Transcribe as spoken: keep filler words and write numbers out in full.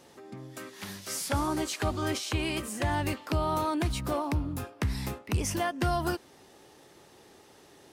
Сонечко блищить за віконечком після довгих